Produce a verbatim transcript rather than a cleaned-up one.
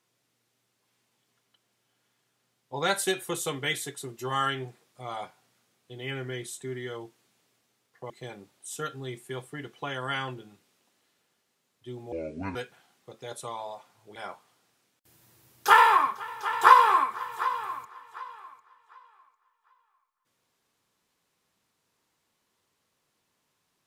Well, that's it for some basics of drawing uh, in Anime Studio Pro. You can certainly feel free to play around and do more with it, but that's all now.